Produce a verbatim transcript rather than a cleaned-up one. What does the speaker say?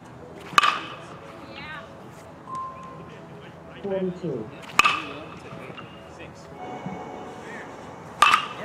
forty-two.